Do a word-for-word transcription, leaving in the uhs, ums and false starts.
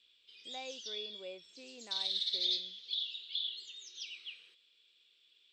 Lay green with G nine soon.